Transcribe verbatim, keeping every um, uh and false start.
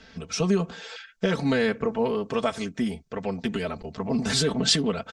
επεισόδιο. Έχουμε προπο... πρωταθλητή, προπονητή πήγα να πω, προπονητές έχουμε σίγουρα.